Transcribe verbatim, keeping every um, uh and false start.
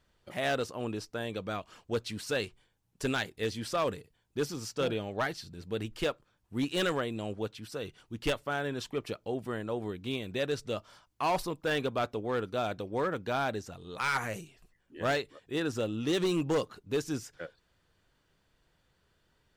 had us on this thing about what you say tonight, as you saw that. This is a study on righteousness, but he kept reiterating on what you say. We kept finding the scripture over and over again. That is the awesome thing about the word of God. The word of God is alive, yeah. right? It is a living book. This is... Yeah.